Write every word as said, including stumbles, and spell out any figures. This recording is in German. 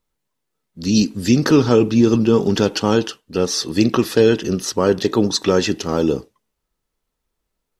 Die Winkelhalbierende unterteilt das Winkelfeld in zwei deckungsgleiche Teile.